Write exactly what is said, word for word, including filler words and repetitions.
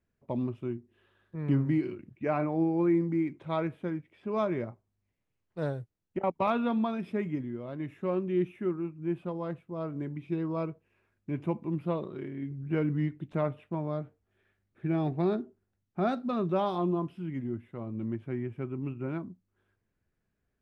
kapanması gibi Hmm, bir, yani o olayın bir tarihsel etkisi var ya. evet. Ya bazen bana şey geliyor. Hani şu anda yaşıyoruz. Ne savaş var, ne bir şey var, ne toplumsal e, güzel büyük bir tartışma var filan falan. Hayat bana daha anlamsız geliyor şu anda. Mesela yaşadığımız dönem